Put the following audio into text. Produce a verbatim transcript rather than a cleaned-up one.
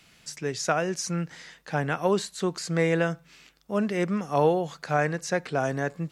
salzen, keine Auszugsmehle und eben auch keine zerkleinerten